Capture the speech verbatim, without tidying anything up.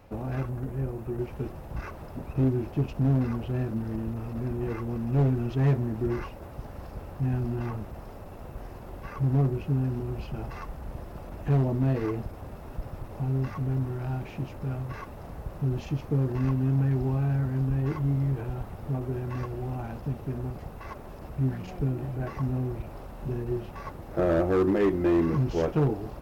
Well, Abner L. Bruce, but he was just known as Abner, you know, really everyone knew him as Abner Bruce. And uh, my mother's name was uh, Ella May. I don't remember how she spelled, whether she spelled her name M A Y or M A E, uh, probably M A Y. I think they must usually spelled it back in those days. Uh, her maiden name is what? Stoll.